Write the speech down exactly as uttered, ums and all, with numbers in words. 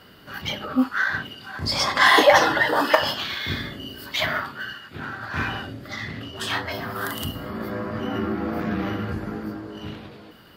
Prabu, si Sandara ya Allah lu beli. Prabu. Ya Allah.